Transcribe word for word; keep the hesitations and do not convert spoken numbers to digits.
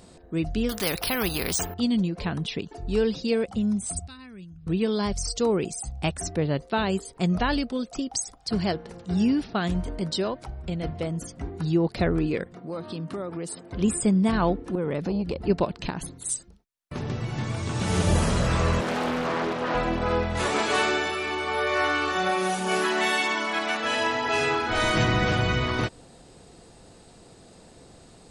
rebuild their careers in a new country. You'll hear inspiring real-life stories, expert advice, and valuable tips to help you find a job and advance your career. Work in progress. Listen now wherever you get your podcasts.